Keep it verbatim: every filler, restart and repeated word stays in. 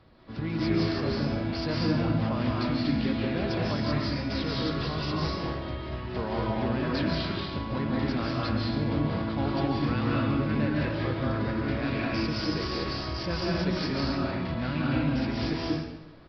three zero seven seven one five two to get the best prices and service possible. For all of your answers, appointment times, and more, call to Brown Unlimited at six six seven six nine nine nine six six.